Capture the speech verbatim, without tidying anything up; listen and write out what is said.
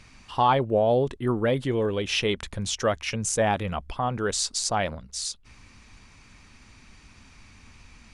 High-walled, irregularly shaped construction sat in a ponderous silence.